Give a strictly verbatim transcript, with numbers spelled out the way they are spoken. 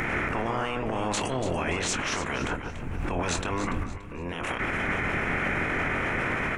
The line was always sugared, the wisdom never.